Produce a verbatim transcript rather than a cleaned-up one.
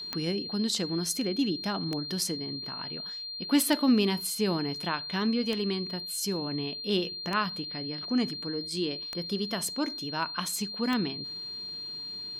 Poi conduceva uno stile di vita molto sedentario e questa combinazione tra cambio di alimentazione e pratica di alcune tipologie di attività sportiva ha sicuramente